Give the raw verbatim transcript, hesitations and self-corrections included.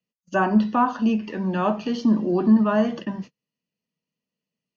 Sandbach liegt im nördlichen Odenwald im